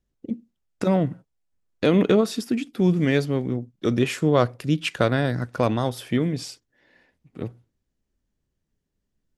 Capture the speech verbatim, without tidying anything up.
Então, eu, eu assisto de tudo mesmo. Eu, eu, eu deixo a crítica, né, aclamar os filmes. Eu-